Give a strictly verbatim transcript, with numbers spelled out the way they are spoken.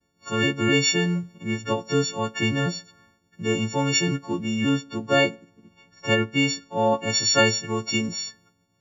Collaboration with doctors or trainers. The information could be used to guide therapies or exercise routines.